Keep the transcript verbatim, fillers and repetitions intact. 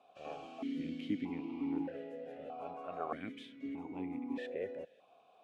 uh, and keeping it under, uh, under wraps without letting it escape.